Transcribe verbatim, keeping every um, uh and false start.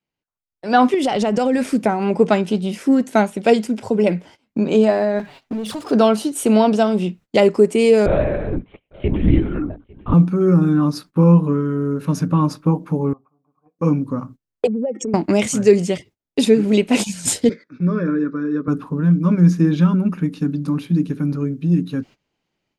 Mais en plus, j'a j'adore le foot, hein. Mon copain, il fait du foot, enfin, c'est pas du tout le problème. Mais heu, mais je trouve que dans le sud, c'est moins bien vu. Il y a le côté, heu, c'est plus, heu Un peu un un sport, heu, enfin, c'est pas un sport pour, heu, hommes, quoi. Exactement, merci Ouais. de le dire. Je voulais pas le dire. Non, il y a il y a pas il y a pas de problème. Non, mais c'est j'ai un oncle qui habite dans le sud et qui est fan de rugby et qui a